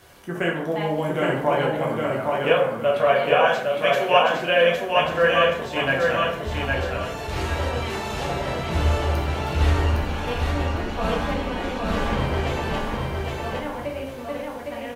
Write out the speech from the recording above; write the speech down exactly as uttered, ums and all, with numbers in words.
Your favorite one more one day, probably gotta come down. Yep, that's right. Yeah, that's thanks right. for watching today. Thanks for watching very much. We'll see you next time. We'll see you next time.